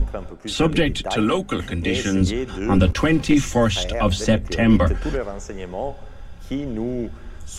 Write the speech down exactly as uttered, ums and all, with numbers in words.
subject to local conditions, on the twenty-first of September.